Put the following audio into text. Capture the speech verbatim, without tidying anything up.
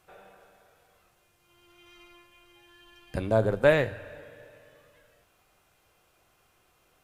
धंधा करता है,